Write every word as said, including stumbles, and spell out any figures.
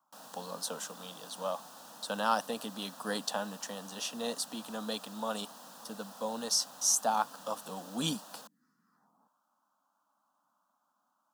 on social media as well. So now I think it'd be a great time to transition it, speaking of making money, to the bonus stock of the week.